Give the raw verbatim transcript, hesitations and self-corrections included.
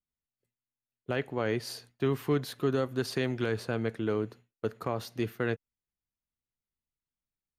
Likewise, two foods could have the same glycemic load but cause different